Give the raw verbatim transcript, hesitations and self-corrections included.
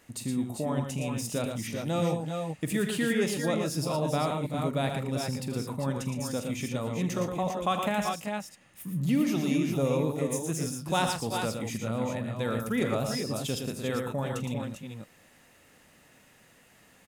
to quarantine stuff you should know. If you're curious what this is all about, you can go back and listen to the Quarantine Stuff You Should Know intro podcast. Usually, though, it's this is classical stuff you should know, and there are three of us. It's just that they're quarantining